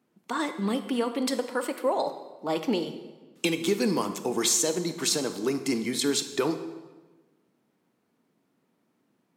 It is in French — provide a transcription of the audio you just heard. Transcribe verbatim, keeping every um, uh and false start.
but might be open to the perfect role, like me. In a given month, over seventy percent of LinkedIn users don't